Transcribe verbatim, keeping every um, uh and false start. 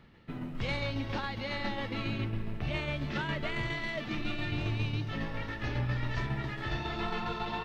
Dzień Październik, dzień Październik.